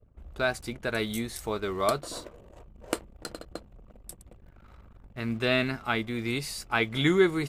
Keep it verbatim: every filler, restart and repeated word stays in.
plastic that I use for the rods. And then I do this. I glue everything